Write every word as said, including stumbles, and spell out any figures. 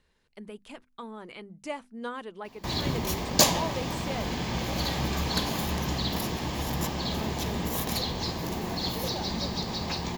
And they kept on, and Death nodded like a Chinaman to all they said.